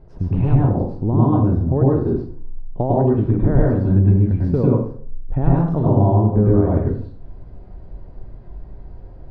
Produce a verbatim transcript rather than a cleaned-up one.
some camels, llamas, and horses, all rich in comparison in the Eastern silk, passed along their riders.